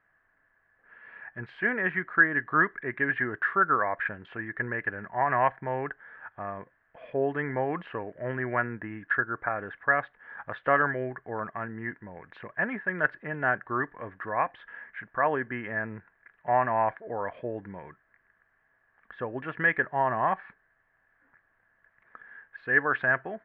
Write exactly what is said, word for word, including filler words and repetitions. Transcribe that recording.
And soon as you create a group, it gives you a trigger option, so you can make it an on-off mode, uh, holding mode, so only when the trigger pad is pressed, a stutter mode, or an unmute mode. So anything that's in that group of drops should probably be in on-off or a hold mode. So we'll just make it on-off, save our sample,